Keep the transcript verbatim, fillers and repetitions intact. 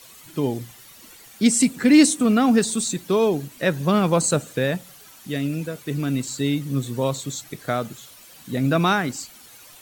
E se Cristo não ressuscitou, é vã a vossa fé, e ainda permanecei nos vossos pecados. E ainda mais,